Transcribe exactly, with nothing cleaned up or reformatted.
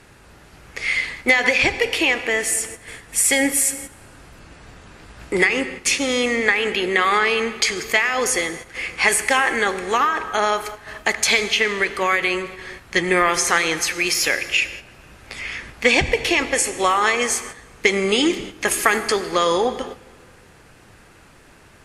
Now, the hippocampus, since nineteen ninety-nine, two thousand, has gotten a lot of attention regarding the neuroscience research. The hippocampus lies beneath the frontal lobe